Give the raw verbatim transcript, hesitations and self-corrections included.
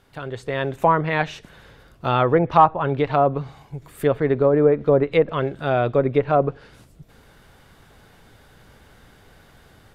To understand farm hash, uh, ring pop on GitHub. Feel free to go to it. Go to it on. Uh, go to GitHub.